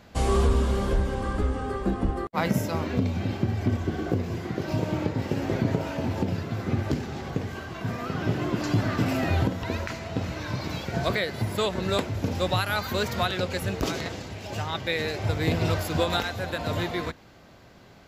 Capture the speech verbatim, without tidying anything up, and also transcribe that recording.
भाई साहब okay so हम लोग दोबारा फर्स्ट वाली लोकेशन पर आ गए जहाँ पे तभी हम लोग सुबह में आए थे, देन अभी भी